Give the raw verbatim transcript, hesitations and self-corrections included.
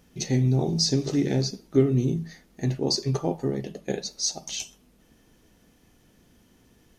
It became known simply as Gurney and was incorporated as such.